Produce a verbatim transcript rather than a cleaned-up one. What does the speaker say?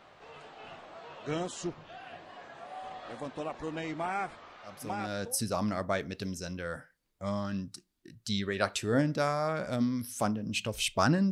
Ganso. Levantou lá pro Neymar. Ich habe so eine Zusammenarbeit mit dem Sender. Und die Redakteurin da ähm, fanden den Stoff spannend.